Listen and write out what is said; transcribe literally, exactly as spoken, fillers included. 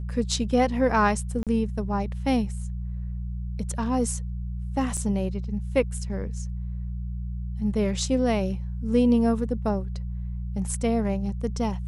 Could she get her eyes to leave the white face? Its eyes fascinated and fixed hers. And there she lay, leaning over the boat and staring at the death